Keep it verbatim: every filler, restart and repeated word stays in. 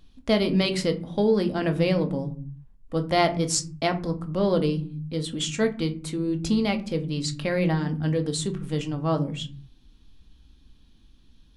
that it makes it wholly unavailable, but that its applicability is restricted to routine activities carried on under the supervision of others.